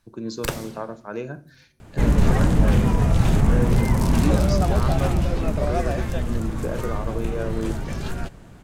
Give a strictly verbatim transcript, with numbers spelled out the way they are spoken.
ممكن يزورها ويتعرف عليها. دي أصل عمل من الفئات العربية